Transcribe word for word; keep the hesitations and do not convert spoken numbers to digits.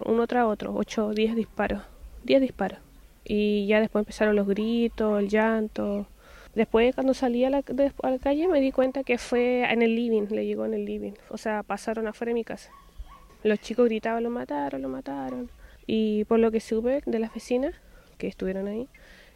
uno tras otro, ocho o diez disparos, diez disparos. Y ya después empezaron los gritos, el llanto. Después cuando salí a la, de, a la calle me di cuenta que fue en el living, le llegó en el living. O sea, pasaron afuera de mi casa. Los chicos gritaban, lo mataron, lo mataron. Y por lo que supe de las vecinas que estuvieron ahí,